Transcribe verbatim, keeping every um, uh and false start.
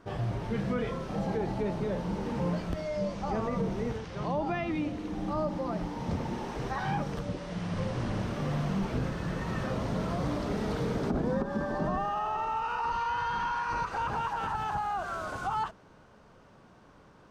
Good footing. That's good, good, good. Yeah, leave it, leave it. Oh, baby. Oh, boy.